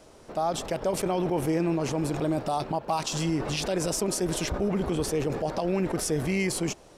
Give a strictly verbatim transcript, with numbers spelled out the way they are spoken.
Que até o final do governo nós vamos implementar uma parte de digitalização de serviços públicos, ou seja, um portal único de serviços.